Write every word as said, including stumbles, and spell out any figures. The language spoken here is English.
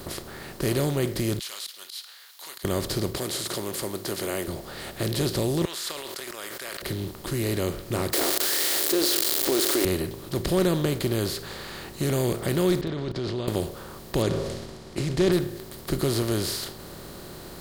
They don't make the adjustments quick enough to the punches coming from a different angle. And just a little subtle thing like that can create a knockout. This was created. The point I'm making is, you know, I know he did it with this level, but he did it because of his